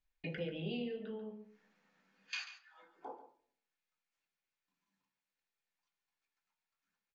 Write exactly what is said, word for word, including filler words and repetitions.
Tem período?